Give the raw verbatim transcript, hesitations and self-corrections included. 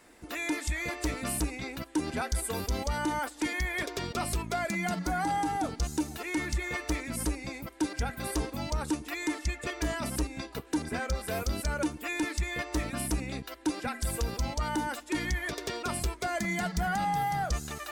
Digite sim, Jackson Duarte, nosso vereador. Digite sim, Jackson Duarte, digite seis cinco zero zero zero. Digite sim, Jackson Duarte, nosso vereador.